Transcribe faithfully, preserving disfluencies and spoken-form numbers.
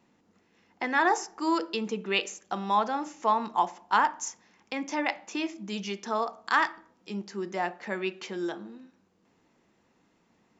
another school integrates a modern form of art interactive digital art into their curriculum